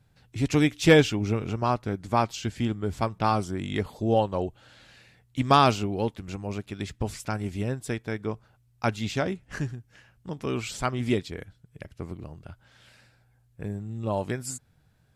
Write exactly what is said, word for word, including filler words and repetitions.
I się człowiek cieszył, że, że ma te dwa, trzy filmy fantasy i je chłonął i marzył o tym, że może kiedyś powstanie więcej tego, a dzisiaj? No to już sami wiecie, jak to wygląda. No, więc